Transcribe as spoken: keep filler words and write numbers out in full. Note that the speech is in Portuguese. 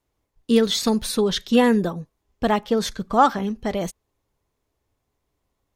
Eles são pessoas que andam. Para aqueles que correm, parece.